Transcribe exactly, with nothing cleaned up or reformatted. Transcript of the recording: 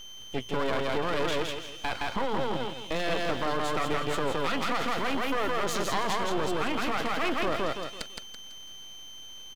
Victoria Girish at home at the Bauer Stadium. So Eintracht Frankfurt versus Arsenal was Eintracht Frankfurt.